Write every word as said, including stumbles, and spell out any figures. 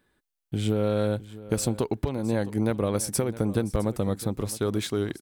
že ja som to úplne nejak nebral. Ja si celý ten deň pamätám, ak sme proste odišli